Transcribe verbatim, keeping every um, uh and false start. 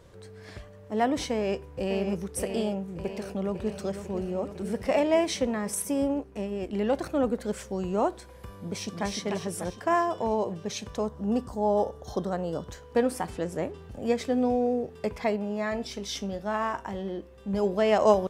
הללו שמבוצעים בטכנולוגיות רפואיות, וכאלה שנעשים ללא טכנולוגיות רפואיות, בשיטה של הזרקה או בשיטות מיקרו-חודרניות. בנוסף לזה, יש לנו את העניין של שמירה על נעורי העור.